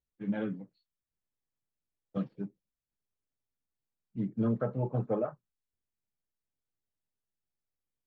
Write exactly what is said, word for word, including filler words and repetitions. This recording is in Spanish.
Primero el box. Entonces, ¿y nunca tuvo consola?